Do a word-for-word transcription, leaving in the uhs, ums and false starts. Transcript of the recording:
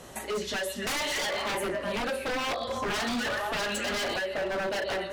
is just mesh. It has a beautiful plunge front in it with a little bit of